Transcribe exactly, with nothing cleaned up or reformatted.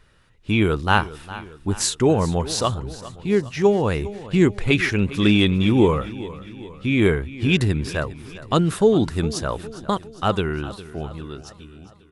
Here laugh, with storm or sun, here joy, here patiently endure. Here heed himself, unfold himself, not others' formulas heed.